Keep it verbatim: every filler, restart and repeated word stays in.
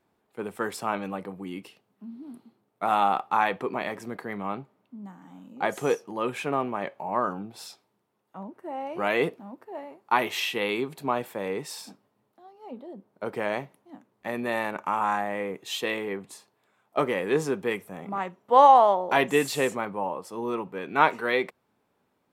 for the first time in like a week. Mm-hmm. Uh, I put my eczema cream on. Nice. I put lotion on my arms. Okay. Right? Okay. I shaved my face. Oh, yeah, you did. Okay. Yeah. And then I shaved... Okay, this is a big thing. My balls. I did shave my balls a little bit. Not great.